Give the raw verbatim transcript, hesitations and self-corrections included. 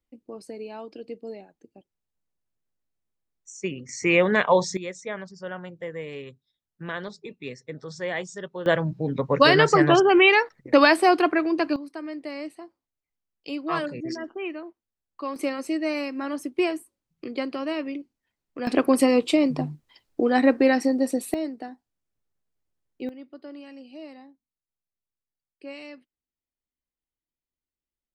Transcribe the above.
tipo, sería otro tipo de Apgar. Sí, si es una, o si es cianosis solamente de manos y pies, entonces ahí se le puede dar un punto. Porque bueno, pues cianosis... entonces mira, te voy a hacer otra pregunta que justamente esa. Igual, okay, un nacido con cianosis de manos y pies, un llanto débil, una frecuencia de ochenta, una respiración de sesenta y una hipotonía ligera, que